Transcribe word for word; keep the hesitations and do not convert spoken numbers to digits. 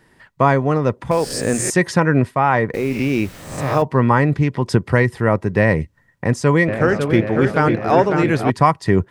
by one of the popes in six hundred five A D to help remind people to pray throughout the day. And so we encourage yeah, so we people. We found people. all the leaders we talked to